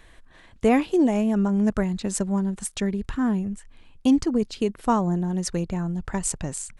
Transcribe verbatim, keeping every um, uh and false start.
There he lay among the branches of one of the sturdy pines, into which he had fallen on his way down the precipice.